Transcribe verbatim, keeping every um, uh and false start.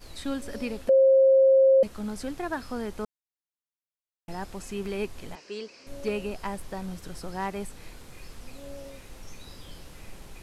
Schultz, director, reconoció el trabajo de todos que hará posible que la F I L llegue hasta nuestros hogares